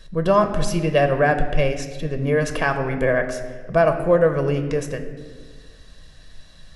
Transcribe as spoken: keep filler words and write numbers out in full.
Mordaunt proceeded at a rapid pace to the nearest cavalry barracks, about a quarter of a league distant.